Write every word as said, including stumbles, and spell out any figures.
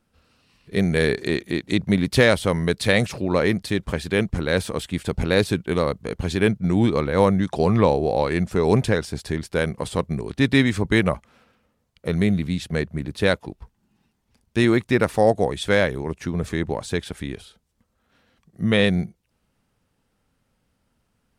en, øh, et, et militær, som med tanks ruller ind til et præsidentpalads og skifter paladset, eller præsidenten ud og laver en ny grundlov og indfører undtagelsestilstand og sådan noget. Det er det, vi forbinder almindeligvis med et militærkup. Det er jo ikke det, der foregår i Sverige otteogtyvende februar seksogfirs. Men